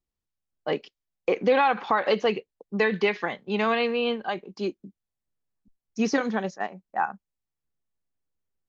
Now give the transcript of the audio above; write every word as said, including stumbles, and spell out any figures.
Like it, they're not a part. It's like they're different. You know what I mean? Like, do you, do you see what I'm trying to say? Yeah.